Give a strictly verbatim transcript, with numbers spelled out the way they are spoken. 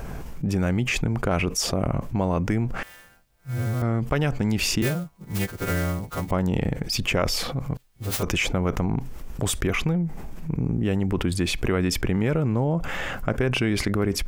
динамичным, кажется молодым. Понятно, не все. Некоторые компании сейчас достаточно в этом успешны. Я не буду здесь приводить примеры, но, опять же, если говорить